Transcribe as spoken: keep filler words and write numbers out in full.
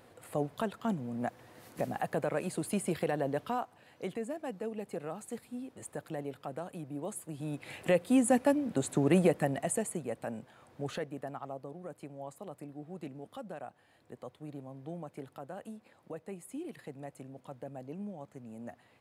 فوق القانون. كما أكد الرئيس السيسي خلال اللقاء التزام الدولة الراسخ باستقلال القضاء بوصفه ركيزة دستورية أساسية، مشددا على ضرورة مواصلة الجهود المقدرة لتطوير منظومة القضاء وتيسير الخدمات المقدمة للمواطنين